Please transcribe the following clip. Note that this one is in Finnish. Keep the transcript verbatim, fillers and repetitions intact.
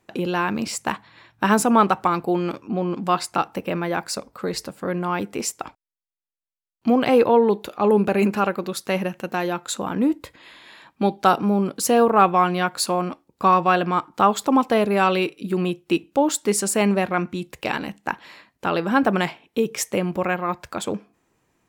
elämistä. Vähän saman tapaan kuin mun vasta tekemä jakso Christopher Knightista. Mun ei ollut alun perin tarkoitus tehdä tätä jaksoa nyt, mutta mun seuraavaan jaksoon kaavailema taustamateriaali jumitti postissa sen verran pitkään, että tää oli vähän tämmönen extempore-ratkaisu.